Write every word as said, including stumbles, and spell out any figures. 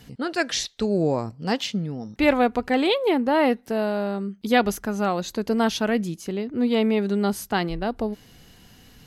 Ну так что, начнем. Первое поколение, да, это, я бы сказала, что это наши родители. Ну, я имею в виду нас с Таней, да, по...